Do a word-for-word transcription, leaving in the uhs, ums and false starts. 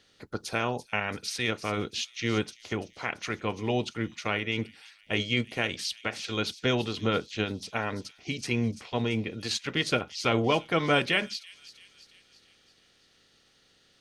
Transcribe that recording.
Patel and C F O Stuart Kilpatrick of Lords Group Trading, a U K specialist builders merchant and heating plumbing distributor. So welcome, uh, gents.